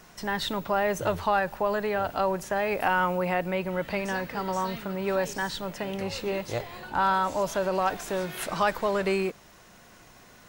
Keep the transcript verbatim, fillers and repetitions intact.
International players of higher quality, I, I would say. Um, we had Megan Rapinoe come along from the U S national team this year. Yep. Um, also the likes of high quality